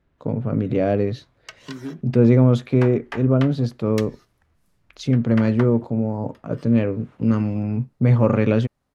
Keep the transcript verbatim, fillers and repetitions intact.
con familiares. Ujú. Entonces digamos que el baloncesto siempre me ayudó como a tener un- una m- mejor relación